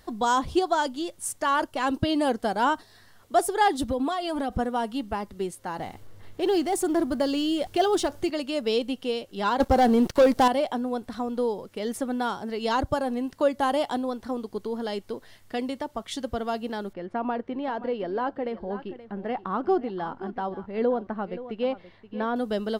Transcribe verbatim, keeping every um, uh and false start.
ಬಾಹ್ಯವಾಗಿ star campaigner ತರ ಬಸವರಾಜ ಬೊಮ್ಮಾಯಿಯವರ ಪರವಾಗಿ bat ಬೀಸ್ತಾರೆ. ಇನ್ನು ಇದೇ ಸಂದರ್ಭದಲ್ಲಿ ಕೆಲವು ಶಕ್ತಿಗಳಿಗೆ ವೇದಿಕೆ ಯಾರ ಪರ ನಿಂತ್ಕೊಳ್ತಾರೆ ಅನ್ನುವಂತಹ ಒಂದು ಕೆಲಸವನ್ನ ಅಂದ್ರೆ ಯಾರ ಪರ ನಿಂತ್ಕೊಳ್ತಾರೆ ಅನ್ನುವಂತಹ ಒಂದು ಕುತೂಹಲ ಇತ್ತು. ಖಂಡಿತ ಪಕ್ಷದ ಪರವಾಗಿ ನಾನು ಕೆಲಸ ಮಾಡ್ತೀನಿ, ಆದ್ರೆ ಎಲ್ಲಾ ಕಡೆ ಹೋಗಿ ಅಂದ್ರೆ ಆಗೋದಿಲ್ಲ ಅಂತ ಅವರು ಹೇಳುವಂತಹ ವ್ಯಕ್ತಿಗೆ ನಾನು ಬೆಂಬಲ